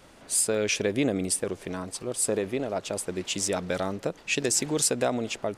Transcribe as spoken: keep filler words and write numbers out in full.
să își revină Ministerul Finanțelor, să revină la această decizie aberantă și, desigur, să dea municipalității